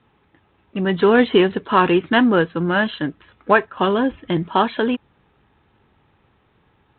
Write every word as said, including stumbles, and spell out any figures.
The majority of the party's members were merchants, white-collars and partially